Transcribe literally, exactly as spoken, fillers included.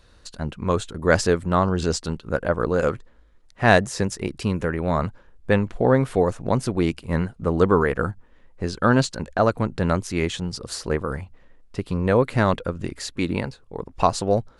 and most aggressive non-resistant that ever lived, had, since eighteen thirty-one, been pouring forth once a week in The Liberator his earnest and eloquent denunciations of slavery, taking no account of the expedient or the possible